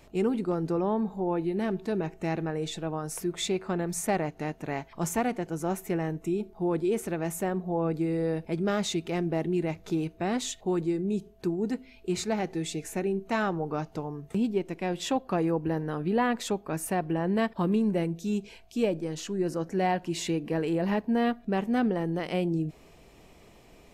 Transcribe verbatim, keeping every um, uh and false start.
Én úgy gondolom, hogy nem tömegtermelésre van szükség, hanem szeretetre. A szeretet az azt jelenti, hogy észreveszem, hogy egy másik ember mire képes, hogy mit tud, és lehetőség szerint támogatom. Higgyétek el, hogy sokkal jobb lenne a világ, sokkal szebb lenne, ha mindenki kiegyensúlyozott lelkiséggel élhetne, mert nem lenne ennyi